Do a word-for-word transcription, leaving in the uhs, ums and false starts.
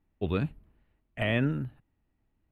En